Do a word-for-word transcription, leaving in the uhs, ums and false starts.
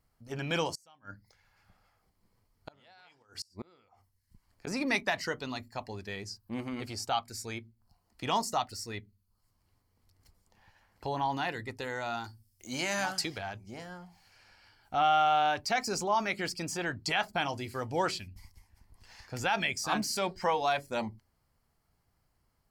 in the middle of summer. That'd be yeah. way worse. Because you can make that trip in like a couple of days mm-hmm. if you stop to sleep. If you don't stop to sleep, pull an all-nighter, get there. Uh, yeah. Not too bad. Yeah. Uh, Texas lawmakers consider death penalty for abortion. Because that makes sense. I'm so pro-life that I'm